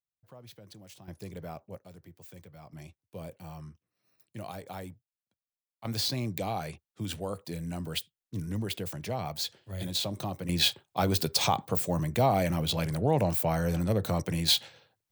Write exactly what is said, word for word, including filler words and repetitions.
probably spend too much time thinking about what other people think about me. But, um, you know, I, I, I'm the same guy who's worked in numbers, you know, numerous different jobs. Right. And in some companies, I was the top performing guy and I was lighting the world on fire. And then in other companies,